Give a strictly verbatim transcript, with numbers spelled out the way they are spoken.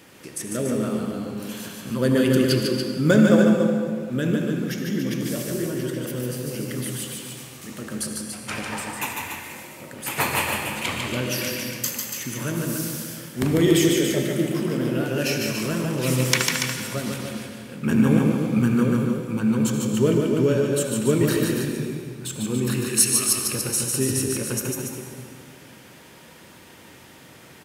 C'est là où on, a, on aurait mérité autre chose. Maintenant, maintenant, je te dis, moi je peux faire tous les matchs jusqu'à la fin de la saison, j'ai aucun souci. Mais pas comme ça, ça. Pas comme ça. Là, je, je suis vraiment. Vous me voyez, je suis un peu cool, mais là, là, je suis vraiment, vraiment, vraiment. Maintenant, maintenant, maintenant, ce qu'on doit, doit, ce qu'on doit maîtriser, ce qu'on doit maîtriser, c'est cette capacité, cette capacité.